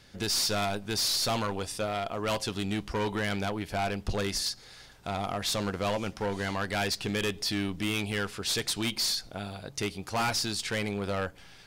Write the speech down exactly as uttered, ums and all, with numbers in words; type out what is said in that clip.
This, uh, this summer with uh, a relatively new program that we've had in place, uh, our summer development program, our guys committed to being here for six weeks, uh, taking classes, training with our